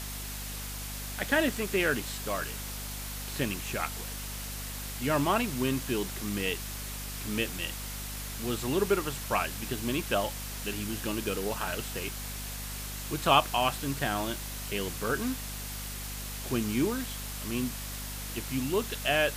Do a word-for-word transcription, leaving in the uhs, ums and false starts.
I kind of think they already started sending Shockwave. The Armani Winfield commit commitment was a little bit of a surprise because many felt that he was going to go to Ohio State with top Austin talent Caleb Burton, Quinn Ewers. I mean, if you look at